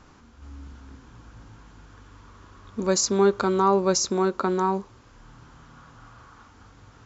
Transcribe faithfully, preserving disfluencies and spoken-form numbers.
восьмой канал восьмой канал